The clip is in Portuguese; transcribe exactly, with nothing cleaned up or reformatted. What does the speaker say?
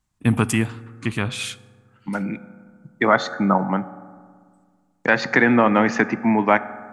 Empatia, o que é que achas? Mano, eu acho que não, mano. Eu acho que querendo ou não, isso é tipo mudar